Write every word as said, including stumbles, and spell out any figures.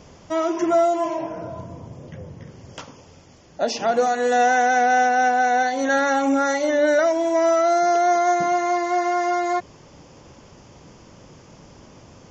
أكبر أشهد أن لا إله إلا الله